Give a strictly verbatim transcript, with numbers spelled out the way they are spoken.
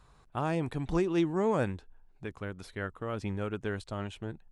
"I am completely ruined," declared the Scarecrow as he noted their astonishment.